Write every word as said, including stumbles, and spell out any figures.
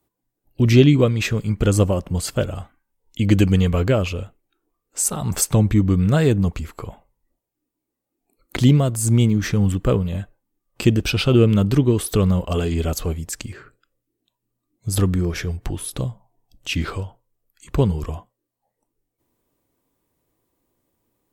Udzieliła mi się imprezowa atmosfera i gdyby nie bagaże, sam wstąpiłbym na jedno piwko. Klimat zmienił się zupełnie, kiedy przeszedłem na drugą stronę Alei Racławickich. Zrobiło się pusto, cicho i ponuro.